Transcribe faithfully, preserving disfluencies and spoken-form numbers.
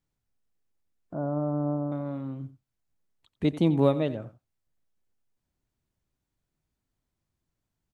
Ahn, Pitbull é melhor.